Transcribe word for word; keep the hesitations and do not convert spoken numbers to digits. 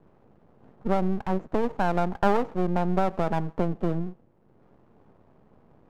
When I stay silent, I always remember that I'm thinking.